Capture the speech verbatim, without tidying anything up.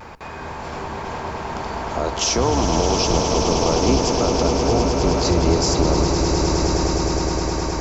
О чем можно поговорить о таком интересном?